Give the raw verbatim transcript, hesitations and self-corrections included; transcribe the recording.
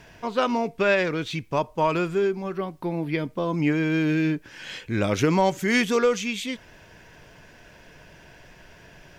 à mon père, si papa le veut, moi j'en conviens pas mieux. Là je m'enfuse au logis.